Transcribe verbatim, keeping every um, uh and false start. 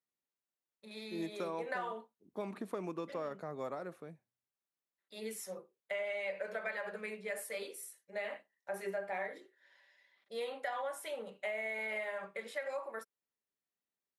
E, e Então, como, não, como que foi? Mudou tua carga horária, foi? isso. É, eu trabalhava do meio-dia às seis, né? Às seis da tarde. E então, assim, é, ele chegou, conversou